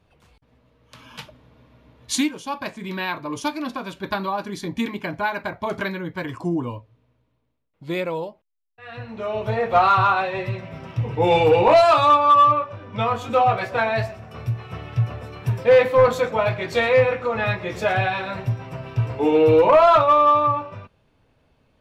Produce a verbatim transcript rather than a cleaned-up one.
Sì, lo so, pezzi di merda, lo so che non state aspettando altro di sentirmi cantare per poi prendermi per il culo. Vero? Dove vai? Oh, oh, oh, nord, sud, ovest, est. E forse qualche cerco neanche c'è. Oh, oh, oh.